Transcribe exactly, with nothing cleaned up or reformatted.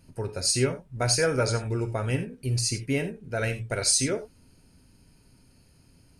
aportació va ser el desenvolupament incipient de la impressió